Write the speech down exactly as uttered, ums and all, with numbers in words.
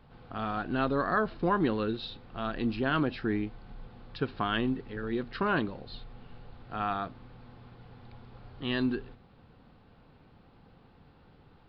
Uh, now there are formulas uh, in geometry to find area of triangles. Uh, and